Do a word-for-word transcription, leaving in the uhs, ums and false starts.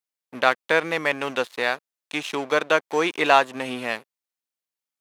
Doctor ਨੇ ਮੈਨੂੰ ਦੱਸਿਆ ਕਿ ਸ਼ੂਗਰ ਦਾ ਕੋਈ ਇਲਾਜ ਨਹੀਂ ਹੈ।